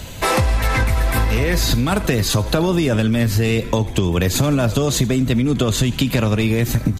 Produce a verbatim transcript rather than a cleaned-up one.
Es martes, octavo día del mes de octubre. Son las dos y veinte minutos. Soy Quique Rodríguez.